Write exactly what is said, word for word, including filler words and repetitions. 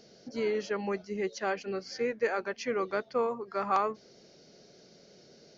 byangije mu gihe cya Jenoside agaciro gato gahabwa